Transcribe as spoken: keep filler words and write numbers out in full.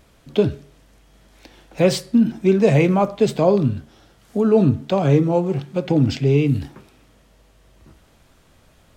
Hesten ville heim att til stallen, og lunta heimover med tomsleden.